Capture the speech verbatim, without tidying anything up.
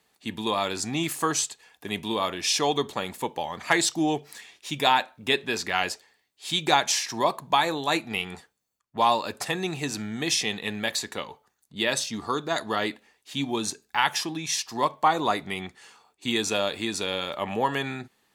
He blew out his knee first, then he blew out his shoulder playing football in high school. He got, get this guys, he got struck by lightning while attending his mission in Mexico. Yes, you heard that right. He was actually struck by lightning. He is a he is a, a Mormon